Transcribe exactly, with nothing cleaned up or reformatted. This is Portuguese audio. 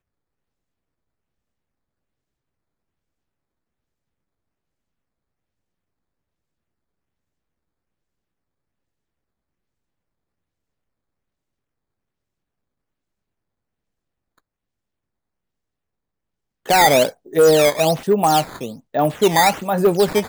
Cara, é, é um filmaço. É um filmaço, mas eu vou ser